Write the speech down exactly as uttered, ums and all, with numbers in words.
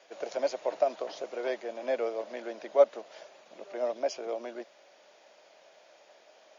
de trece meses, por tanto, se prevé que en enero de dos mil veinticuatro, en los primeros meses de dos mil veinticuatro,